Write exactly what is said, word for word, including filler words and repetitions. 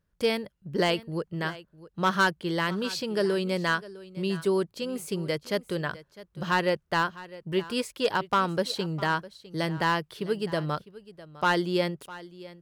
captain ꯕ꯭ꯂꯦꯛꯋꯨꯗꯅ ꯃꯍꯥꯛꯀꯤ ꯂꯥꯟꯃꯤꯁꯤꯡꯒ ꯂꯣꯏꯅꯅ ꯃꯤꯖꯣ ꯆꯤꯡꯁꯤꯡꯗ ꯆꯠꯇꯨꯅ ꯚꯥꯔꯠꯇ ꯕ꯭ꯔꯤꯇꯤꯁꯀꯤ ꯑꯄꯥꯝꯕꯁꯤꯡꯗ ꯂꯥꯟꯗꯥꯈꯤꯕꯒꯤꯗꯃꯛ ꯄꯥꯂꯤꯌꯟ